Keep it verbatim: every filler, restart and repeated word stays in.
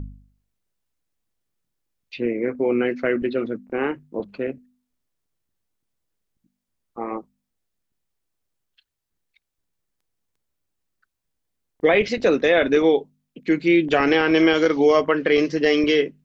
ठीक है, four night five day चल सकते हैं। ओके। हाँ, फ्लाइट से चलते हैं यार, देखो क्योंकि जाने आने में अगर गोवा अपन ट्रेन से जाएंगे